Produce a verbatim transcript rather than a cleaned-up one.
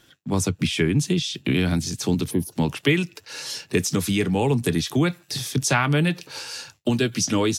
was etwas Schönes ist. Wir haben es jetzt hundertfünfzig Mal gespielt, jetzt noch viermal und dann ist gut für zehn Monate. Und etwas Neues